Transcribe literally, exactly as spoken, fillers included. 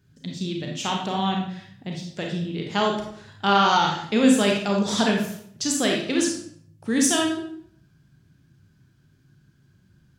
and he had been chopped on, and he, but he needed help. Uh, it was like a lot of just like, it was gruesome.